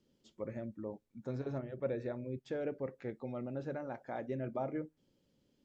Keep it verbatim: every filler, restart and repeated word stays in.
por ejemplo. Entonces a mí me parecía muy chévere porque como al menos era en la calle, en el barrio,